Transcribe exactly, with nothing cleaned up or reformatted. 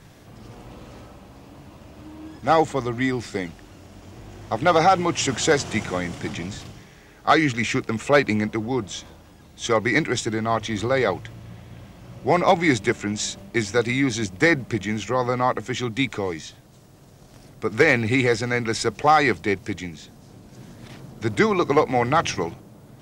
Now for the real thing. I've never had much success decoying pigeons. I usually shoot them flighting into woods, so I'll be interested in Archie's layout. One obvious difference is that he uses dead pigeons rather than artificial decoys. But then he has an endless supply of dead pigeons. They do look a lot more natural,